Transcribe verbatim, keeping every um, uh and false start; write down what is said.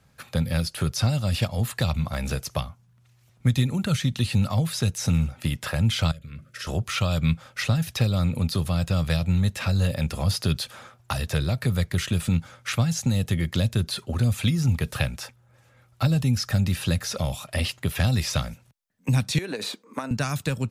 denn er ist für zahlreiche Aufgaben einsetzbar. Mit den unterschiedlichen Aufsätzen wie Trennscheiben, Schrubbscheiben, Schleiftellern und so weiter werden Metalle entrostet, alte Lacke weggeschliffen, Schweißnähte geglättet oder Fliesen getrennt. Allerdings kann die Flex auch echt gefährlich sein. Natürlich, man darf der